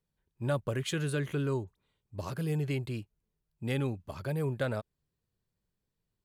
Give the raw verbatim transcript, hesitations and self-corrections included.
నా పరీక్ష రిజల్ట్లలో బాగాలేనిదేంటి? నేను బాగానే ఉంటానా?